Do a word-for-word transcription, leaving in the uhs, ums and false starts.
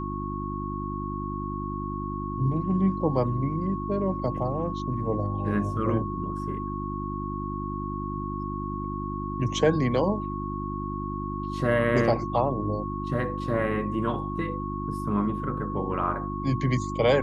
L'unico mammifero capace di Ce n'è solo volare. uno, sì. Gli uccelli no? Le C'è farfalle. c'è- c'è di notte questo mammifero che può volare. Il pipistrello.